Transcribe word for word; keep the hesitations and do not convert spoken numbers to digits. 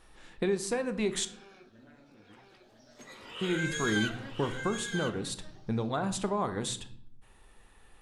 It is said that the ex eighty-three were first noticed in the last of August